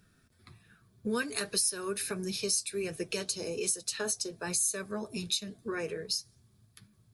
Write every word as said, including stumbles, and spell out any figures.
One episode from the history of the Getae is attested by several ancient writers.